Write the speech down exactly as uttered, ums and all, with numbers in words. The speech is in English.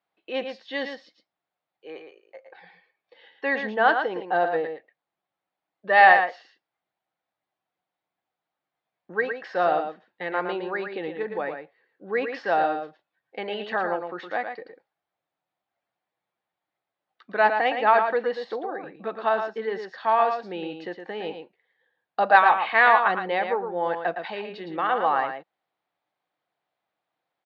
it's just, it, there's, there's nothing, nothing of it that reeks of, and I mean reek in a good way, reeks of an eternal perspective. But I thank God for this story because it has caused me to think about how I never want a page in my life